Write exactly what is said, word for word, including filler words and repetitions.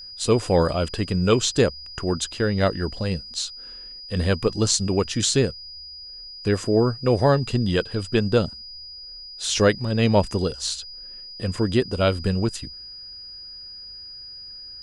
So far I have taken no step towards carrying out your plans, and have but listened to what you said. Therefore no harm can yet have been done. Strike my name off the list, and forget that I have been with you.